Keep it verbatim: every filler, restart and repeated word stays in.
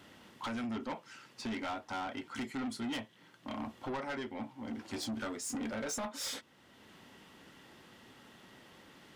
과정들도 저희가 다 이 커리큘럼 속에 어, 포괄하려고 이렇게 준비를 하고 있습니다. 그래서